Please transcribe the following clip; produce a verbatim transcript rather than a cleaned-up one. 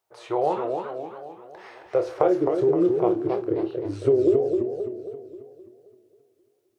Das fallbezogene Fachgespräch. So